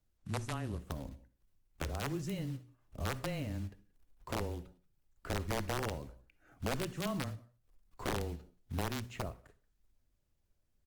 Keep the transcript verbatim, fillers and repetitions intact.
the xylophone. But I was in a band called Curve Your Dog with a drummer called Woody Chuck.